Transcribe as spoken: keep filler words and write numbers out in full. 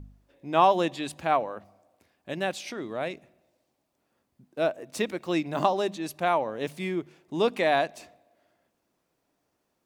knowledge is power. And that's true, right? Uh, typically, knowledge is power. If you look at